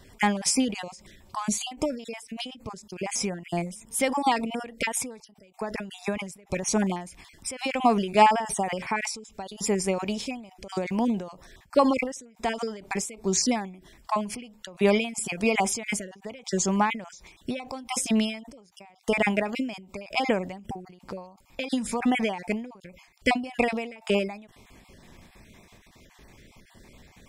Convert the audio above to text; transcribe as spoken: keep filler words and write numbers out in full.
a los sirios con ciento diez mil postulaciones. Según ACNUR, casi ochenta y cuatro millones de personas se vieron obligadas a dejar sus países de origen en todo el mundo como resultado de persecución, conflicto, violencia, violaciones a los derechos humanos y acontecimientos que alteran gravemente el orden público. El informe de ACNUR también revela que el año